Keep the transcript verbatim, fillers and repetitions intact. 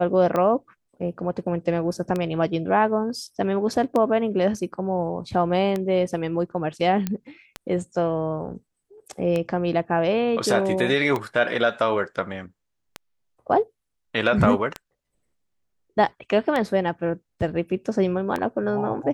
algo de rock. Eh, como te comenté, me gusta también Imagine Dragons. También me gusta el pop en inglés, así como Shawn Mendes, también muy comercial. Esto, eh, Camila O sea, a ti te Cabello. tiene que gustar Ella Tower también. ¿Cuál? Ella Tower. Da- creo que me suena, pero te repito, soy muy mala con los nombres.